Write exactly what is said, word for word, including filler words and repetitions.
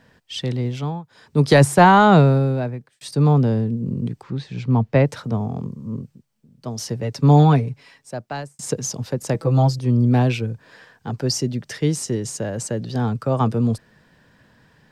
chez les gens. Donc il y a ça, euh, avec justement, de, du coup, je m'empêtre dans, dans ces vêtements et ça passe. Ça, en fait, ça commence d'une image un peu séductrice et ça, ça devient un corps un peu monstrueux.